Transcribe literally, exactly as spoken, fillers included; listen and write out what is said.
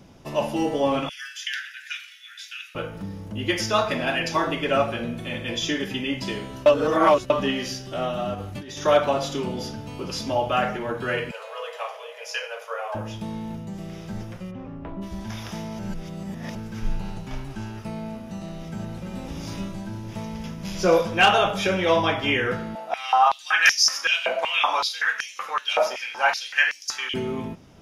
a full-blown armchair with a cup stuff, but you get stuck in that, and it's hard to get up and, and, and shoot if you need to. Uh, there are also these uh, these tripod stools with a small back that work great, and they're really comfortable. You can sit in them for hours. So now that I've shown you all my gear, uh, my next step, and probably almost everything before dove season, is actually heading to